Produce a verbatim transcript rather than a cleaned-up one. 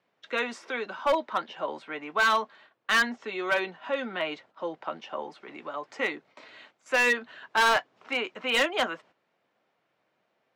goes through the hole punch holes really well, and through your own homemade hole punch holes really well too. So uh, the the only other